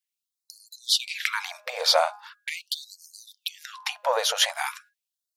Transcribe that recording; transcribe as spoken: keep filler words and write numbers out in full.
Conseguir la limpieza requiere todo tipo de suciedad.